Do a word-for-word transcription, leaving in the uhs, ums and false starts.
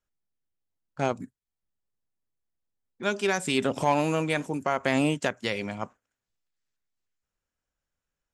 ครับแล้วกีฬาสีของโรงเรียนคุณปาแปงนี่จัดใหญ่ไหมครับ